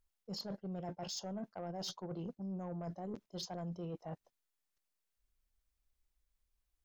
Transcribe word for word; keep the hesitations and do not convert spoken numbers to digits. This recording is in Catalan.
És la primera persona que va descobrir un nou metall des de l'antiguitat.